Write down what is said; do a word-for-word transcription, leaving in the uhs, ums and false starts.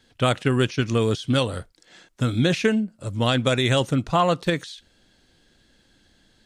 Doctor Richard Lewis Miller. The mission of Mind, Body, Health, and Politics.